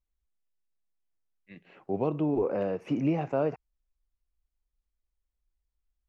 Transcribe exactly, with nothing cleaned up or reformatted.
مم. وبرضو آه، في ليها فوائد